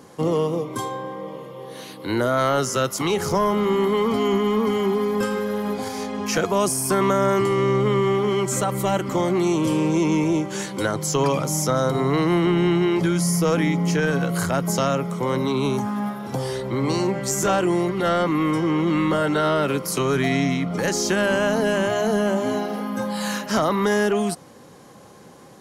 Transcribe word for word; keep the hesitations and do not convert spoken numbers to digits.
نازت میخوام که واسه من سفر کنی، نه تو اصلا دوست داری که خطر کنی. میگذرونم من هر طوری بشه همه روز